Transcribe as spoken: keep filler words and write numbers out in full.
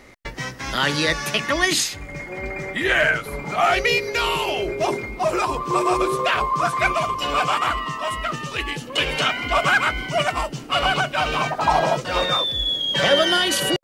Are you ticklish? Yes. I mean, no. Oh, oh no. Oh, stop. Oh, stop. Oh, stop. Please, please stop. Oh, no. Oh, no. No, no. Oh, no, no. Have a nice